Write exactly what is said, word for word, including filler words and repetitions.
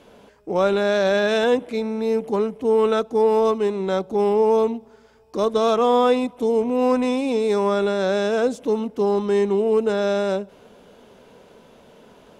ولكني قلت لكم إنكم قد رأيتموني ولستم تؤمنون.